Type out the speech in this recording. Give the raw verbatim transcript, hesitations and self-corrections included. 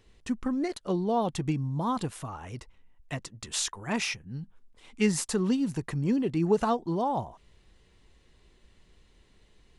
To permit a law to be modified at discretion is to leave the community without law.